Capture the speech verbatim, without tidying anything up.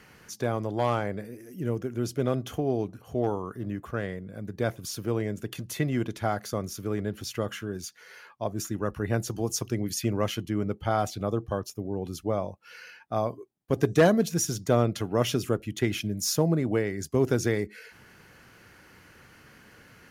down the line, you know, there's been untold horror in Ukraine, and the death of civilians, the continued attacks on civilian infrastructure is obviously reprehensible. It's something we've seen Russia do in the past in other parts of the world as well. Uh, but the damage this has done to Russia's reputation in so many ways, both as a